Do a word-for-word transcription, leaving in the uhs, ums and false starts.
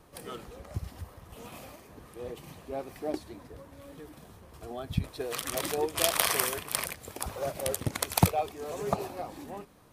Good. Okay. You have a thrusting tip. I want you to let go of that cord, or, or just put out your other hand.